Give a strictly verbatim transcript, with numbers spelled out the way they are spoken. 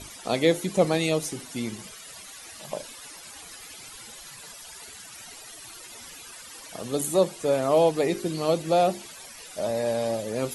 انا جايب فيه تمانية وستين اهو بالظبط. يعني هو بقية المواد بقى آه يعني